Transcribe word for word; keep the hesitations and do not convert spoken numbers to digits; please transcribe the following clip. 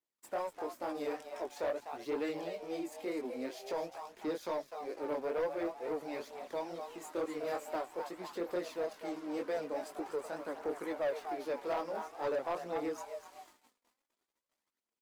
Stąd powstanie obszar zieleni miejskiej, również ciąg pieszo-rowerowy, również pomnik historii miasta. Oczywiście te środki nie będą w stu procentach pokrywać tychże planów, ale ważne jest,